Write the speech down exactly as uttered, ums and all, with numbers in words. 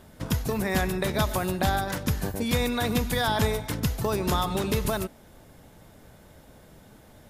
तुम्हें अंडे का फंडा ये नहीं प्यारे कोई मामूली बन